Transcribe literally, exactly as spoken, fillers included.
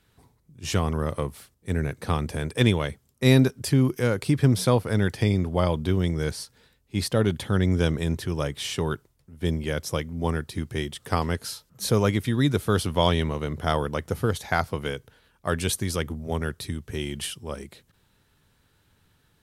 genre of internet content. Anyway, and to uh, keep himself entertained while doing this, he started turning them into like short vignettes, like one or two page comics. So like if you read the first volume of Empowered, like the first half of it are just these like one or two page like